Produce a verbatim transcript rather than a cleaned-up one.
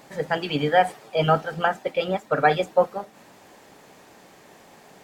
Están divididas en otras más pequeñas por valles poco